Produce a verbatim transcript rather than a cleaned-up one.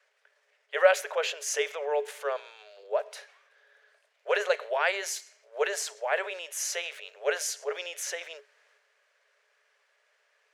You ever ask the question, save the world from what? What is, like, why is, what is, why do we need saving? What is, what do we need saving